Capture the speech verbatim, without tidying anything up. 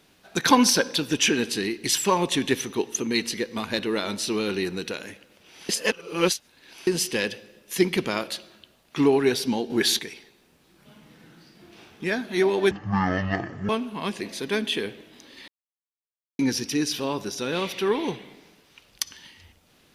The concept of the Trinity is far too difficult for me to get my head around so early in the day. Instead, think about glorious malt whiskey. Yeah? Are you all with me on that one? I think so, don't you? As it is Father's Day after all.